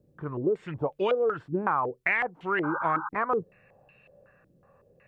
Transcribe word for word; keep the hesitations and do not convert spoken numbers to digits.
can listen to Oilers Now ad-free on Amazon.